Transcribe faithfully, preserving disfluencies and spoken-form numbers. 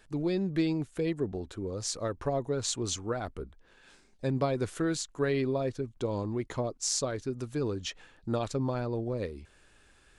The wind being favorable to us, our progress was rapid, and by the first gray light of dawn we caught sight of the village not a mile away.